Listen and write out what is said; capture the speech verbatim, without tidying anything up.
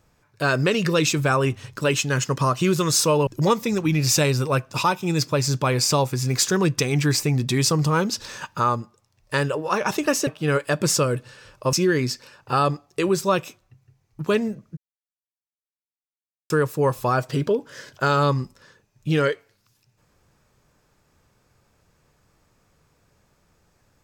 Uh, many Glacier Valley, Glacier National Park. He was on a solo. One thing that we need to say is that like hiking in these places by yourself is an extremely dangerous thing to do sometimes. Um, and I, I think I said, you know, episode of series, um, it was like when three or four or five people, um, you know,